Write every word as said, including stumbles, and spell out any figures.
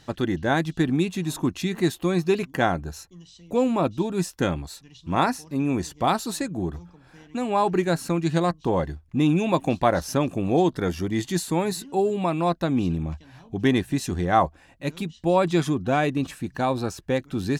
Maturidade permite discutir questões delicadas. Quão maduro estamos, mas em um espaço seguro. Não há obrigação de relatório, nenhuma comparação com outras jurisdições ou uma nota mínima. O benefício real é que pode ajudar a identificar os aspectos